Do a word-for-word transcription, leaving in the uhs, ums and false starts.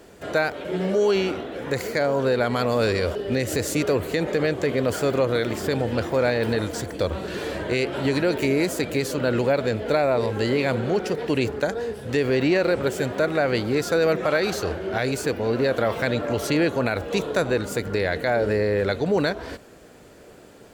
Está muy dejado de la mano de Dios. Necesita urgentemente que nosotros realicemos mejoras en el sector. Eh, yo creo que ese, que es un lugar de entrada donde llegan muchos turistas, debería representar la belleza de Valparaíso. Ahí se podría trabajar inclusive con artistas del, de acá de la comuna.